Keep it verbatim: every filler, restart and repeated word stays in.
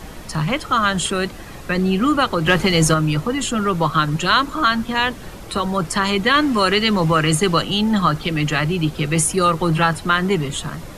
متحد خواهند شد و نیرو و قدرت نظامی خودشون رو با هم جمع خواهند کرد تا متحداً وارد مبارزه با این حاکم جدیدی که بسیار قدرتمنده بشن.